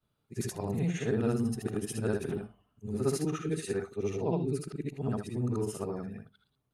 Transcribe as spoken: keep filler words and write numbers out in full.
Исполняющий обязанности председателя, вы заслушали всех, кто желал выступить по мотивам голосования.